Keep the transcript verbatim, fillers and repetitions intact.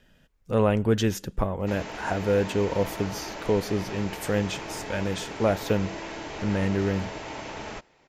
The Languages department at Havergal offers courses in French, Spanish, Latin and Mandarin.